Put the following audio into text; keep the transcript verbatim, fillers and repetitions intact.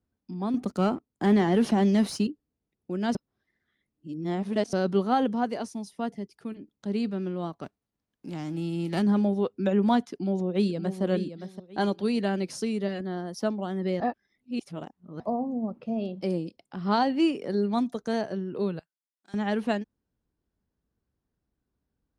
منطقة أنا أعرفها عن نفسي والناس نعرف بالغالب هذه أصلا صفاتها تكون قريبة من الواقع، يعني لأنها موضوع معلومات موضوعية. مثلا أنا طويلة، أنا قصيرة، أنا سمرة، أنا بيض، هي ترى أوه أوكي. إيه هذه المنطقة الأولى أنا أعرفها عن